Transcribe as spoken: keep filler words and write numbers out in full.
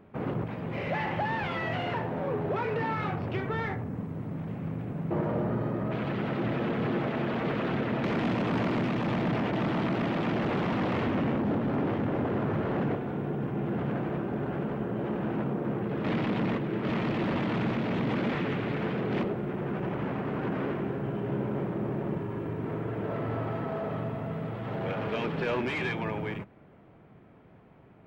One down, Skipper! Well, don't tell me they weren't waiting.